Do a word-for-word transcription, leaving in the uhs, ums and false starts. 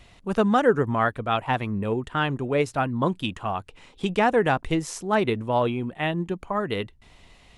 With a muttered remark about having no time to waste on monkey talk, he gathered up his slighted volume and departed.